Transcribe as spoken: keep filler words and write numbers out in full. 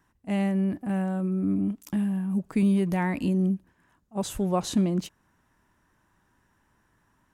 En um, uh, hoe kun je daarin als volwassen mens